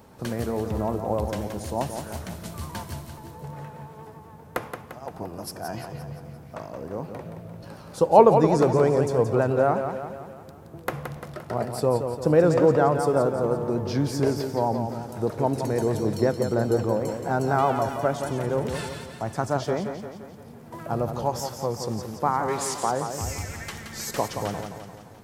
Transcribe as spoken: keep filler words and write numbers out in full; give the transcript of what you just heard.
tomatoes and olive oil to make a sauce. I'll put this guy. Oh, there we go. So all of these are going into a blender. Right, so tomatoes go down so that the, the juices from the plum tomatoes will get the blender going. And now my fresh tomatoes, my tattache, and of course for some fiery spice, Scotch bonnet.